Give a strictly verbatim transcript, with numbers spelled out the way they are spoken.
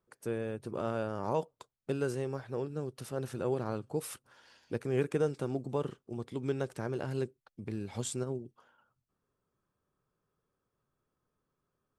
ت- تبقى عاق الا زي ما احنا قلنا واتفقنا في الاول على الكفر. لكن غير كده انت مجبر ومطلوب منك تعامل اهلك بالحسنى و...